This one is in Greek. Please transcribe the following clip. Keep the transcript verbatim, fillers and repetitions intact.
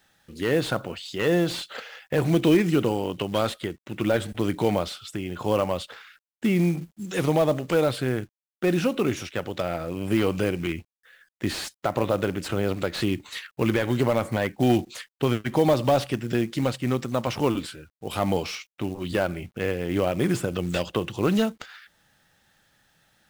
αποχές. Έχουμε το ίδιο το, το μπάσκετ που τουλάχιστον το δικό μας στην χώρα μας την εβδομάδα που πέρασε, περισσότερο ίσως και από τα δύο ντέρμπι, τις, τα πρώτα ντέρμπι της χρονιάς μεταξύ Ολυμπιακού και Παναθηναϊκού. Το δικό μας μπάσκετ, η δική μας κοινότητα την απασχόλησε ο χαμός του Γιάννη ε, Ιωαννίδη στα εβδομήντα οκτώ του χρόνια.